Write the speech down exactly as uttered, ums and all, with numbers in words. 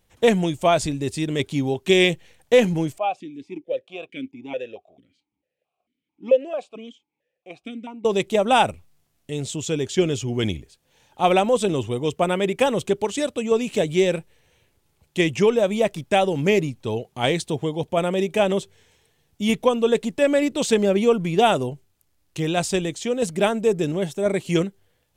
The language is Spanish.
Es muy fácil decir me equivoqué. Es muy fácil decir cualquier cantidad de locuras. Los nuestros están dando de qué hablar en sus selecciones juveniles. Hablamos en los Juegos Panamericanos, que por cierto yo dije ayer que yo le había quitado mérito a estos Juegos Panamericanos y cuando le quité mérito se me había olvidado que las selecciones grandes de nuestra región